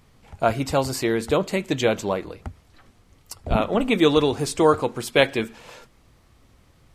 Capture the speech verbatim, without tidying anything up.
uh, he tells us here is don't take the judge lightly. Uh, I want to give you a little historical perspective.